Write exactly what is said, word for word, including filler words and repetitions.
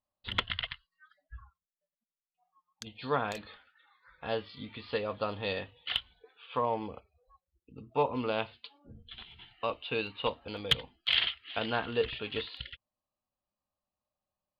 you drag, as you can see I've done here, from the bottom left up to the top in the middle, and that literally just